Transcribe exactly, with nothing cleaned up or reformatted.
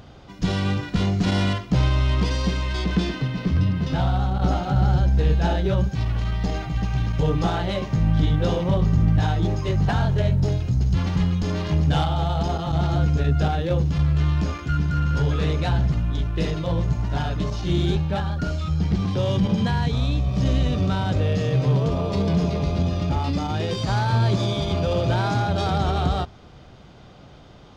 なぜだよお前昨日泣いてたぜ。なぜだよ俺がいても寂しいか。そんないつまでも甘えたいのなら